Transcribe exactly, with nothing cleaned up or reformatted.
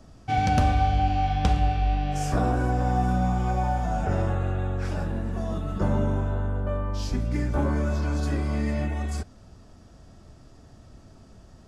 쉽게 보여주지 못해